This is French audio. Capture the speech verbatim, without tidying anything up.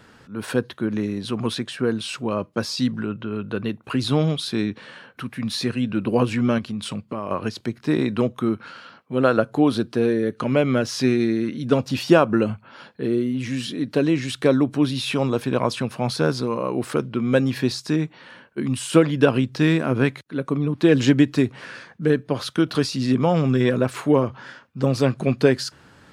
Le fait que les homosexuels soient passibles de, d'années de prison, c'est toute une série de droits humains qui ne sont pas respectés. Et donc, euh, voilà, la cause était quand même assez identifiable. Et il est allé jusqu'à l'opposition de la Fédération française au fait de manifester une solidarité avec la communauté L G B T. Mais parce que, précisément, on est à la fois dans un contexte